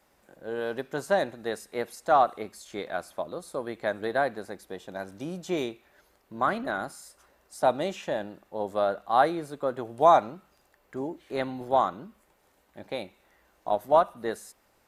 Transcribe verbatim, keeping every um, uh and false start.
uh, represent this f star x j as follows. So, we can rewrite this expression as d j minus summation over I is equal to one to m one, okay, of what this